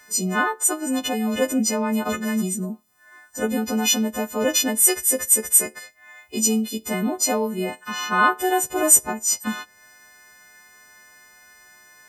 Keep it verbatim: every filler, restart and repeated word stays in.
Zimno, co wyznaczają rytm działania organizmu. Robią to nasze metaforyczne cyk, cyk, cyk, cyk. I dzięki temu ciało wie, aha, teraz pora spać. Ach.